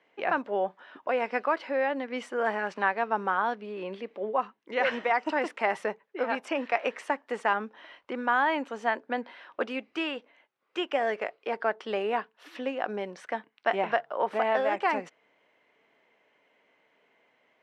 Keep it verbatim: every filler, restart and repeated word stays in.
ja. man bruger. Og jeg kan godt høre, når vi sidder her og snakker, hvor meget vi egentlig bruger ja. en værktøjskasse. ja. Og vi tænker eksakt det samme. Det er meget interessant, men, og det er jo det, det gad jeg godt lære flere mennesker. Hva, ja. hva, og for adgang